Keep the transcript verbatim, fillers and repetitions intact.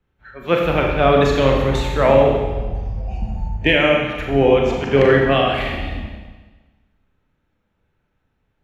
I've left the hotel and just gone for a stroll down towards Midori Park.